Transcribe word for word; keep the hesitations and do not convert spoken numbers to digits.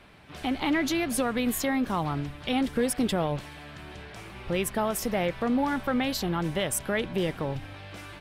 an energy-absorbing steering column, and cruise control. Please call us today for more information on this great vehicle.